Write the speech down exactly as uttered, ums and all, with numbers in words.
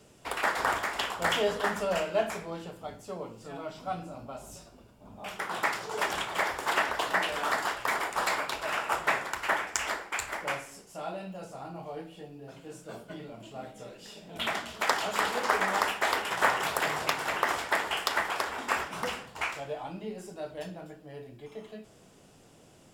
Das hier ist unsere Letzeburger Fraktion, so ein Schranz am Bass. Das Saarländer Sahnehäubchen, der Christoph Biel am Schlagzeug. Hast du gut gemacht? Ja, der Andi ist in der Band, damit wir hier den Gig gekriegt.